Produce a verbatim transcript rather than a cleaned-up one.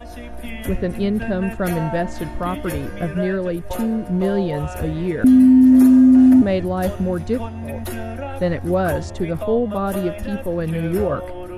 with an income from invested property of nearly two million dollars a year, made life more difficult than it was to the whole body of people in New York